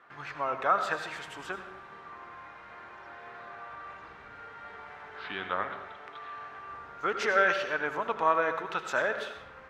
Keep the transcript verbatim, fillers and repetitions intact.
Euch mal ganz herzlich fürs Zusehen. Vielen Dank. Ich wünsche euch eine wunderbare, gute Zeit